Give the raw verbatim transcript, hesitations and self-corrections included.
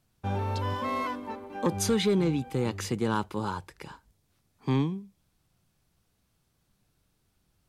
O cože nevíte, jak se dělá pohádka? Hm?